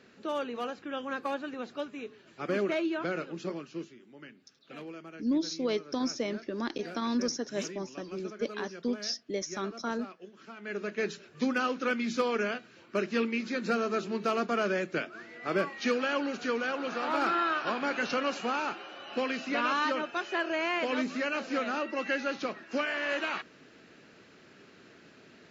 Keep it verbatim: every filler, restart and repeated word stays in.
li vol escriure alguna cosa, el diu, escolti, a veure, a veure, un segon, Susi, un moment. Nous souhaitons simplement étendre cette responsabilité à toutes les centrales. Un hammer d'aquests d'una altra emissora perquè el mig ens ha de desmuntar la paradeta. A veure, xiuleu-los, xiuleu-los, home! Home, que això no es fa! Policia Nacional! No passa res! Policia Nacional, però què és això? Fuera!